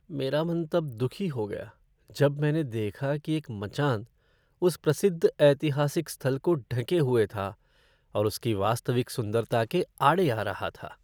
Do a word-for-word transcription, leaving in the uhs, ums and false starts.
मेरा मन तब दुखी हो गया जब मैंने देखा कि एक मचान उस प्रसिद्ध ऐतिहासिक स्थल को ढँके हुए था और उसकी वास्तविक सुंदरता के आड़े आ रहा था।